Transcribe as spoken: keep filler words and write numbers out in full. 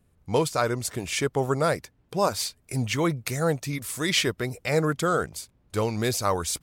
Most items can ship overnight. Plus, enjoy guaranteed free shipping and returns. Don't miss our